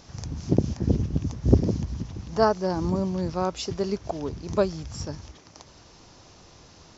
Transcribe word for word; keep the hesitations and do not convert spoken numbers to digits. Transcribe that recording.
да да мы мы вообще далеко и боится